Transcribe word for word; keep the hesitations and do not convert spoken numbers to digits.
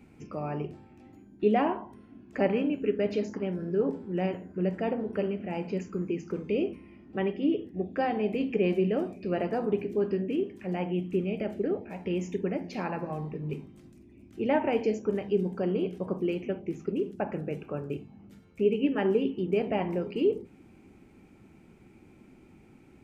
చేసుకోవాలి. ఇలా కర్రీని ప్రిపేర్ చేసుకునే ముందు ముల ములక్కాడ ముక్కల్ని ఫ్రై చేసుకుని తీసుకుంటే మనకి ముక్క అనేది గ్రేవీలో త్వరగా ఉడికిపోతుంది. అలాగే తినేటప్పుడు ఆ టేస్ట్ కూడా చాలా బాగుంటుంది. ఇలా ఫ్రై చేసుకున్న ఈ ముక్కల్ని ఒక ప్లేట్లోకి తీసుకుని పక్కన పెట్టుకోండి. తిరిగి మళ్ళీ ఇదే ప్యాన్లోకి